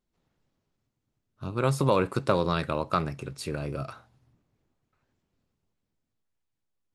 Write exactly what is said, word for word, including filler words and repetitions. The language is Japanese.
油そば俺食ったことないからわかんないけど違いが。